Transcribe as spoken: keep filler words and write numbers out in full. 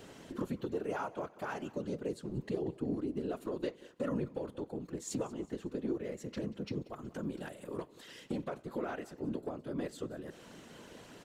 Il profitto del reato a carico dei presunti autori della frode per un importo complessivamente superiore ai seicentocinquantamila euro. In particolare, secondo quanto emerso dalle